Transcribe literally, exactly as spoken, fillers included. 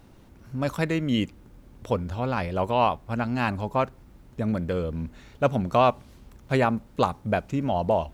ไม่ค่อยได้มีผลเท่าไหร่แล้วก็พนักงานเขาก็ยังเหมือนเดิมแล้วผมก็พยายามปรับแบบที่หมอบอก